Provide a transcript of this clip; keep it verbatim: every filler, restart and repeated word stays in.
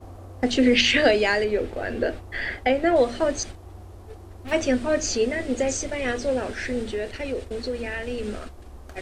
它确实是和压力有关的。哎，那我好奇，我还挺好奇，那你在西班牙做老师，你觉得他有工作压力吗？